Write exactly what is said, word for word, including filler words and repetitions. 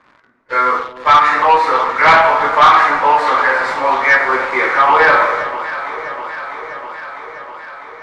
uh, function also, graph of the function also has a small gap like here. However,